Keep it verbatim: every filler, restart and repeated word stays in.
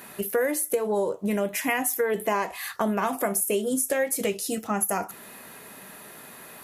First, they will, you know, transfer that amount from SavingStar to the coupons dot com.